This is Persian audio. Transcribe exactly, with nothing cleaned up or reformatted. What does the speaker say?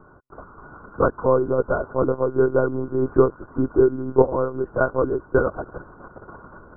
و کایلا در حال حاضر در موزه جاسوسی برلین با آرامش در حال استراحت است.